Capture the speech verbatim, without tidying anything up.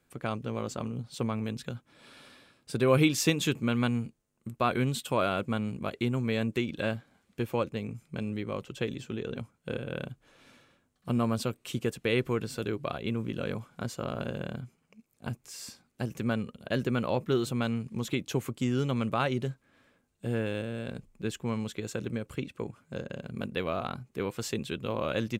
for kampene var der samlet så mange mennesker. Så det var helt sindssygt, men man bare ønskede, tror jeg, at man var endnu mere en del af befolkningen, men vi var jo totalt isoleret jo. Øh, og når man så kigger tilbage på det, så er det jo bare endnu vildere jo. Altså, øh, at alt det, man, alt det, man oplevede, som man måske tog for givet, når man var i det, øh, det skulle man måske have sat lidt mere pris på. Øh, men det var, det var for sindssygt, og alle de